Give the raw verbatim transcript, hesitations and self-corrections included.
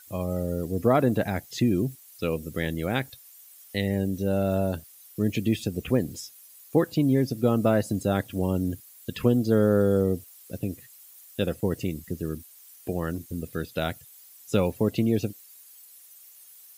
are we're brought into Act Two, so of the brand new act, and uh, we're introduced to the twins. Fourteen years have gone by since Act One. The twins are, I think, yeah, they're fourteen because they were born in the first act. So fourteen years have